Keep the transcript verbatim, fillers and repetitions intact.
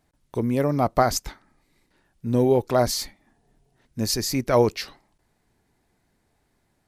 Comieron la pasta. No hubo clase. Necesita ocho.